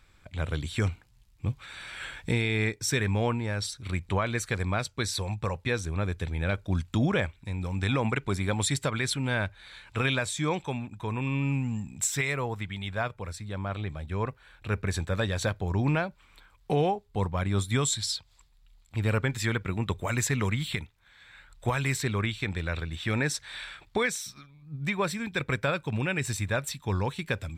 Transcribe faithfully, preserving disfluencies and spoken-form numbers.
la religión, ¿no? Eh, ceremonias, rituales que además pues son propias de una determinada cultura, en donde el hombre pues digamos sí establece una relación con, con un ser o divinidad, por así llamarle, mayor, representada ya sea por una o por varios dioses. Y de repente si yo le pregunto ¿cuál es el origen? ¿Cuál es el origen de las religiones? Pues digo, ha sido interpretada como una necesidad psicológica también